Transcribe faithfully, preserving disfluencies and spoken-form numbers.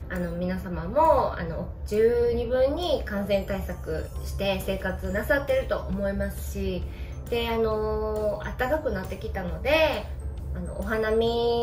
あの皆様もあの十二分に感染対策して生活なさってると思いますし、であの暖かくなってきたのであのお花見